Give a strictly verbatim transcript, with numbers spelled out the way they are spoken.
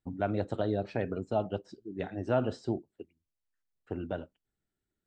لم يتغير شيء، بل زادت، يعني زاد السوء في في البلد.